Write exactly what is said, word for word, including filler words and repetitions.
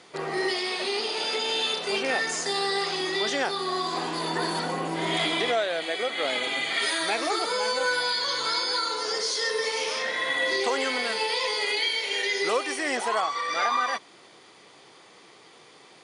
Mosinga. Ini loh Meglor bro. Meglor. Tonya mana? Load sih yang serah. Marah marah.